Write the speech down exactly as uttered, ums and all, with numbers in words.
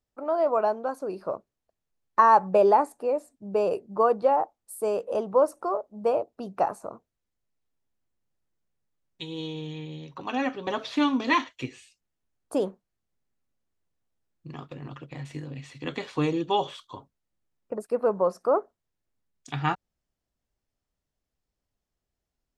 Uno devorando a su hijo. A. Velázquez, B. Goya, C. El Bosco, D. Picasso. Eh, ¿cómo era la primera opción? Velázquez. Sí. No, pero no creo que haya sido ese. Creo que fue El Bosco. ¿Crees que fue Bosco? Ajá.